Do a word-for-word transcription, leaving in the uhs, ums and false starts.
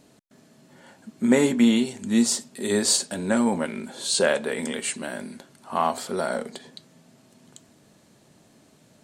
"Maybe this is an omen," said the Englishman, half aloud.